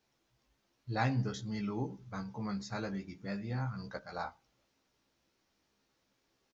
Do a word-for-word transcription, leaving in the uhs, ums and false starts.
L'any dos mil u vam començar la Viquipèdia en català.